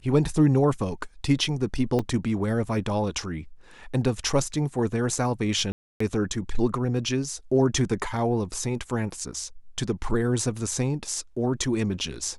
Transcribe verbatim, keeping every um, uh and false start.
He went through Norfolk, teaching the people to beware of idolatry, and of trusting for their salvation either to pilgrimages or to the cowl of Saint Francis, to the prayers of the saints or to images.